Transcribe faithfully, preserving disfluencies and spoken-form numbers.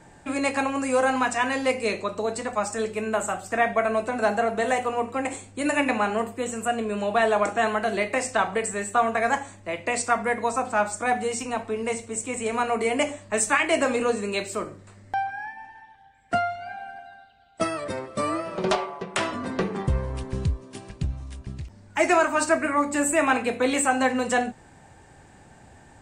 వినే కన్నా ముందు ఎవరైనా మా ఛానల్లోకి కొత్తగా వచ్చిన ఫస్ట్ కింద సబ్స్క్రైబ్ బటన్ వస్తుంది, దాని తర్వాత బెల్ ఐకాన్ కొట్టుకోండి. ఎందుకంటే మా నోటిఫికేషన్స్ అన్ని మీ మొబైల్లో పడతాయి అనమాట. లేటెస్ట్ అప్డేట్స్ తెస్తా ఉంటాయి కదా, లేటెస్ట్ అప్డేట్ కోసం సబ్స్క్రైబ్ చేసి ఇంకా పిండేసి పిసికేసి ఏమన్నా నోట్ చేయండి. అది స్టార్ట్ చేద్దాం ఈ రోజు ఇంక ఎపిసోడ్. అయితే మరి ఫస్ట్ అప్డేట్ వచ్చేస్తే మనకి పెళ్లి సందడి నుంచి